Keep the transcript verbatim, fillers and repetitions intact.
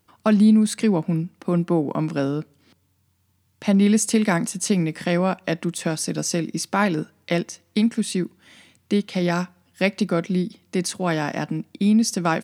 og lige nu skriver hun på en bog om vrede. Pernilles tilgang til tingene kræver, at du tør sætte dig selv i spejlet, alt inklusiv. Det kan jeg rigtig godt lide. Det tror jeg er den eneste vej